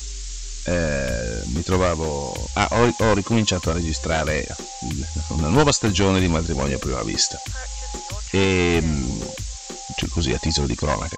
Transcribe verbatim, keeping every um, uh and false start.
eh, mi trovavo ah, ho, ho ricominciato a registrare una nuova stagione di Matrimonio a prima vista, e cioè, così a titolo di cronaca,